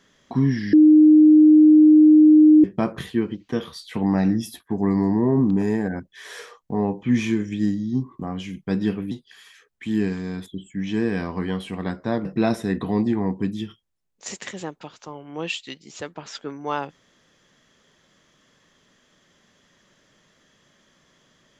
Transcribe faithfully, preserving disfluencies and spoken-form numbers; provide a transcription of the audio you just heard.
coup, je n'est pas prioritaire sur ma liste pour le moment, mais euh, en plus je vieillis, ben, je vais pas dire vie, puis euh, ce sujet euh, revient sur la table. La place, elle grandit, on peut dire. C'est très important. Moi, je te dis ça parce que moi,